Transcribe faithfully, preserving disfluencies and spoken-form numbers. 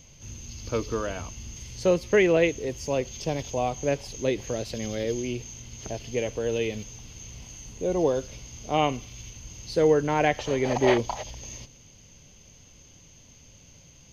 poke her out. So it's pretty late. It's like ten o'clock. That's late for us anyway. We have to get up early and go to work. Um, so we're not actually going to do